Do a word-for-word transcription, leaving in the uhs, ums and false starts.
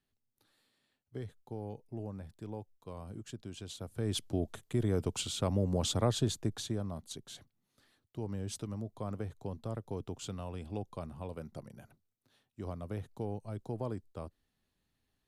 Vehko luonnehti Lokkaa yksityisessä Facebook-kirjoituksessa muun muassa rasistiksi ja natsiksi. Tuomioistuimen mukaan Vehkoon tarkoituksena oli Lokan halventaminen. Johanna Vehko aikoo valittaa